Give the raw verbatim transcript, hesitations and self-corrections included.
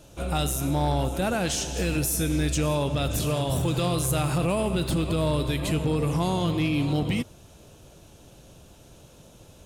از مادرش ارث نجابت را خدا زهرا به تو داده که برهانی مبین